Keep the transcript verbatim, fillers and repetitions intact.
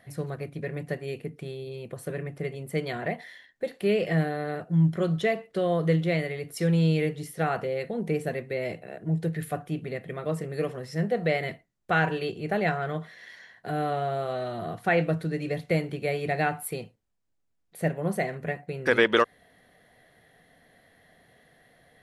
insomma, che ti permetta di, che ti possa permettere di insegnare, perché eh, un progetto del genere, lezioni registrate con te, sarebbe eh, molto più fattibile. Prima cosa, il microfono si sente bene, parli italiano, eh, fai battute divertenti che ai ragazzi servono sempre, quindi... Terrebbero